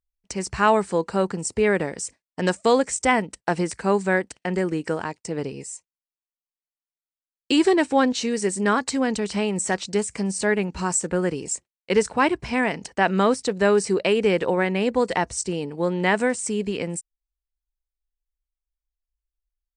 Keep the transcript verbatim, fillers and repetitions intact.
his powerful co-conspirators and the full extent of his covert and illegal activities. Even if one chooses not to entertain such disconcerting possibilities, it is quite apparent that most of those who aided or enabled Epstein will never see the inside